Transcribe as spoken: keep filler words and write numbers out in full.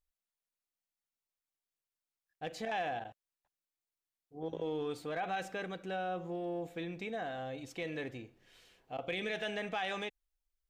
अच्छा, वो स्वरा भास्कर मतलब वो फिल्म थी ना, इसके अंदर थी अ, प्रेम रतन धन पायो में।